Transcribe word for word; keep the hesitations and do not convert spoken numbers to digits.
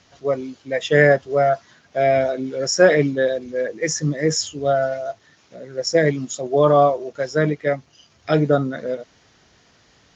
والفلاشات والرسائل الاس ام اس والرسائل المصوره، وكذلك ايضا